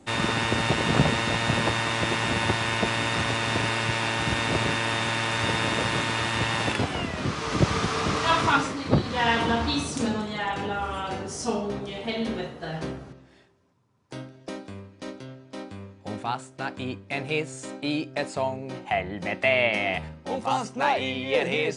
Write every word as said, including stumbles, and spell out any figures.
Jävla piss med någon jävla sång, helvete. Hon fastnade i en hiss i ett sång, helvete. Hon fastnade i en hiss